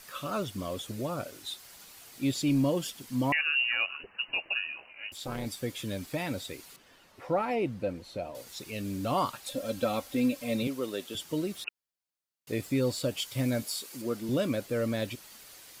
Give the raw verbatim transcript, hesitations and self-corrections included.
cosmos was. You see, most modern science fiction and fantasy pride themselves in not adopting any religious beliefs. They feel such tenets would limit their imagination.